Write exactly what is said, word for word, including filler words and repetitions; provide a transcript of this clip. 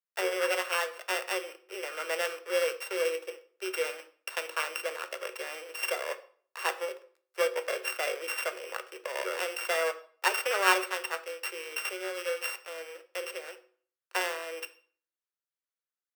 I mean, we're going to have, a, a, you know, momentum really, truly, we could be doing ten times the amount that we're doing and still have the local folks say we still need more people. Right. And so I spent a lot of time talking to senior leaders in, in here, and